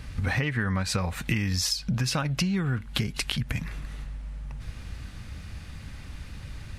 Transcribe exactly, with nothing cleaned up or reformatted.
behavior in myself is this idea of gatekeeping.